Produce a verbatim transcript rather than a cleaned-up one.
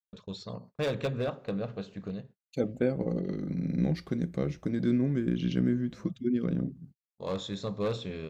pas trop simple. Après, il y a le Cap-Vert, Cap-Vert, je sais pas si tu connais. Cap-Vert, euh, non, je connais pas. Je connais de nom, mais j'ai jamais vu de photo ni rien. Ouais, c'est sympa, c'est